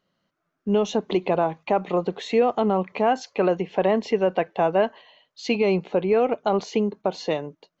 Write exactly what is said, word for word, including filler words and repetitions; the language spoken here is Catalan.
No s'aplicarà cap reducció en el cas que la diferència detectada siga inferior al cinc per cent.